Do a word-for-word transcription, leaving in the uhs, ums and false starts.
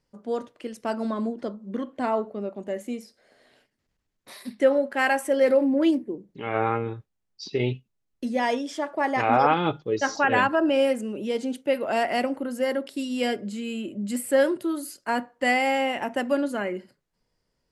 aeroporto, porque eles pagam uma multa brutal quando acontece isso. Então o cara acelerou muito. Ah, sim. E aí chacoalha... Ah, pois é. chacoalhava mesmo. E a gente pegou. Era um cruzeiro que ia de, de Santos até, até Buenos Aires.